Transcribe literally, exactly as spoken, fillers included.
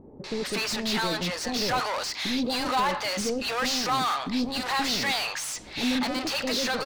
Faced with challenges and struggles, you got this, you're strong, you have strengths. And then take the struggle